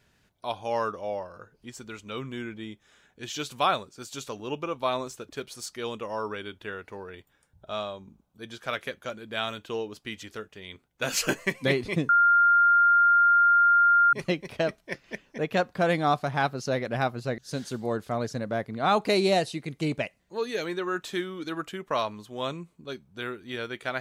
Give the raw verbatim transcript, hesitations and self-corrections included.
a hard R. He said there's no nudity. It's just violence. It's just a little bit of violence that tips the scale into R-rated territory. Um, they just kind of kept cutting it down until it was P G thirteen. That's they. They kept they kept cutting off a half a second, a half a second. Censor board finally sent it back and okay, yes, you can keep it. Well, yeah, I mean there were two there were two problems. One, like there, you know, they kind of